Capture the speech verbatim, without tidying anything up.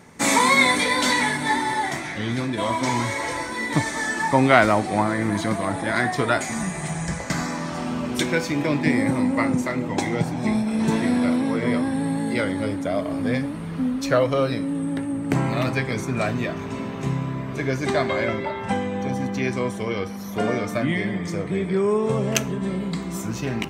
影响着我讲，讲个老寒，因为伤大声爱出来。这个行动电源很棒，三孔 U S B 电的，我也有，要也可以找我嘞。超好用。然后这个是蓝牙，这个是干嘛用的？就是接收所有所有三点五设备的实现